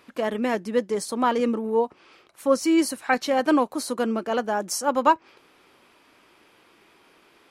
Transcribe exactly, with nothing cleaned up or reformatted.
arrimaha dibadda ee Soomaaliya Marwo Fawzi Yuusuf Xaaji Aadan oo ku sugan magaalada Addis Ababa